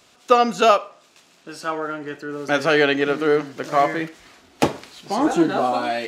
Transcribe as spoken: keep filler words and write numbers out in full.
thumbs up. This is how we're gonna get through those. That's days. How you're gonna get it through the coffee. Sponsored by